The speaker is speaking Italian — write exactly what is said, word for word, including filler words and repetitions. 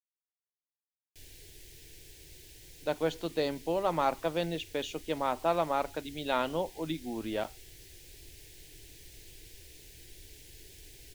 Da questo tempo la marca venne spesso chiamata la Marca di Milano o Liguria.